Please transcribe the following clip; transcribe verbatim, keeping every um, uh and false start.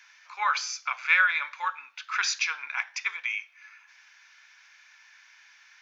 Of course, a very important Christian activity.